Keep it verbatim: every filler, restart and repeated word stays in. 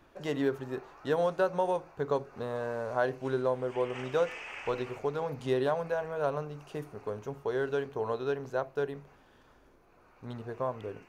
گریه بفریزه. یه مدت ما با پکاپ حریف بول لامبر بالو میداد با دیگه خودمون گریه‌مون در میاد. الان دیگه کیف میکنیم چون فایر داریم، تورنادو داریم، زپ داریم، مینی پکا هم داریم.